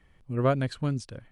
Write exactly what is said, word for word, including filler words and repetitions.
What about next Wednesday?